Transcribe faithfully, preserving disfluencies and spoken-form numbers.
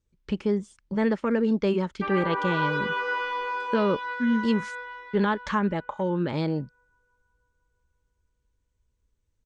because then the following day you have to do it again. So mm. if you not come back home and